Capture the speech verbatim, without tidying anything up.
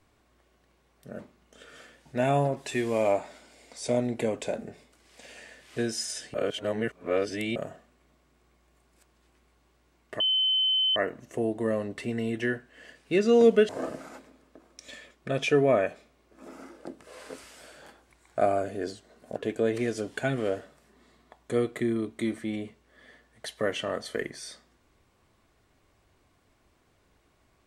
Right. Now to uh, Son Goten. This uh, full-grown teenager. He is a little bit. Not sure why. Uh, his articulate. He has a kind of a Goku goofy expression on his face.